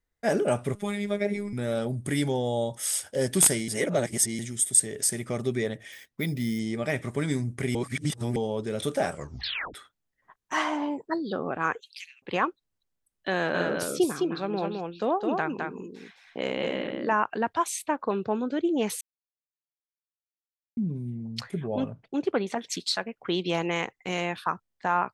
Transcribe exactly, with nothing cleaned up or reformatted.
Eh, allora proponimi magari un, un primo. Eh, tu sei serba, che sei giusto se, se ricordo bene. Quindi magari proponimi un primo della tua terra. Eh, allora, in Calabria eh, si mangia molto da- eh, la, la pasta con pomodorini e s- Mm, che un, buono. un tipo di salsiccia che qui viene eh, fatta